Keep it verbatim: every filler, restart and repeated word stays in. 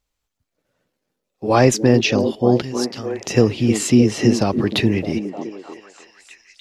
A wise man shall hold his tongue till he sees his opportunity.